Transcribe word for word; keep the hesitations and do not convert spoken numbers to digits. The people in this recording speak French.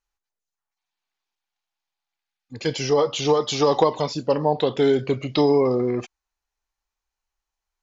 Ok, tu joues à, tu joues à, tu joues à quoi principalement? Toi, t'es, t'es plutôt euh,